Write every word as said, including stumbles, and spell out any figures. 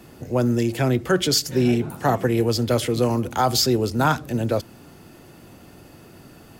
When the county purchased the property, it was industrial zoned. Obviously, it was not an industrial.